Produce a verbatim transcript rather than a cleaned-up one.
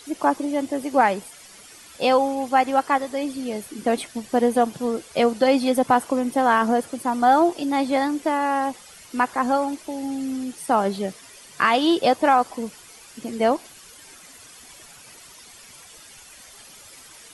e quatro jantas iguais. Eu vario a cada dois dias. Então, tipo, por exemplo, eu dois dias eu passo comendo, sei lá, arroz com salmão e na janta macarrão com soja. Aí eu troco, entendeu?